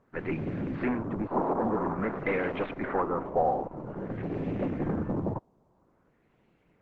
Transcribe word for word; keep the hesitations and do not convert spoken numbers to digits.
seemed to be suspended in mid-air just before their fall.